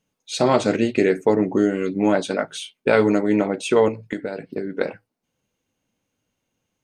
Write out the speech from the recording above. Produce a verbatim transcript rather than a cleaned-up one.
Samas on riigireform kujunenud moesõnaks, peaaegu nagu innovatsioon, küber ja über.